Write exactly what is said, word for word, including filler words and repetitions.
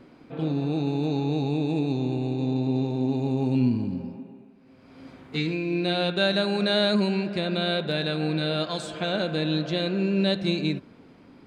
إنا بلوناهم كما بلونا أصحاب الجنة إذ